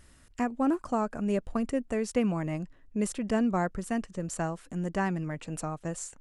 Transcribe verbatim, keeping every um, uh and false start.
At one o'clock on the appointed Thursday morning, Mister Dunbar presented himself in the diamond merchant's office.